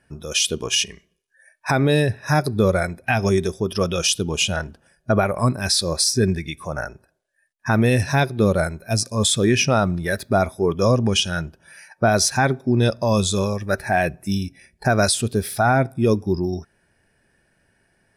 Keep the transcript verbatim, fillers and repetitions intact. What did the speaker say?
داشته باشیم. همه حق دارند عقاید خود را داشته باشند و بر آن اساس زندگی کنند. همه حق دارند از آسایش و امنیت برخوردار باشند و از هر گونه آزار و تعدی توسط فرد یا گروه